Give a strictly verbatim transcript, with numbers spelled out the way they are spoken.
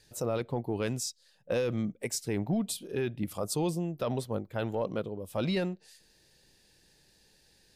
Nationale Konkurrenz ähm, extrem gut. Äh, die Franzosen, da muss man kein Wort mehr drüber verlieren.